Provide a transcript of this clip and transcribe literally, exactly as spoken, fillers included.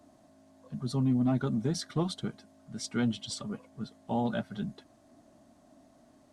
It was only when I got this close to it that the strangeness of it was all evident.